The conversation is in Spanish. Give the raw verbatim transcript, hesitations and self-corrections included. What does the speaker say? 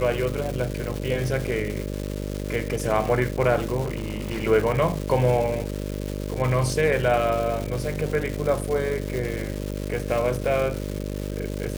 hay otras en las que uno piensa que, que, que se va a morir por algo y, y luego no, como, como no sé, la, no sé en qué película fue que, que estaba esta,